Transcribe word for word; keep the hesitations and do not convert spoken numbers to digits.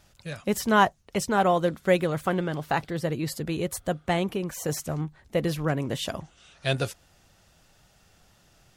Yeah. It's not it's not all the regular fundamental factors that it used to be. It's the banking system that is running the show. And the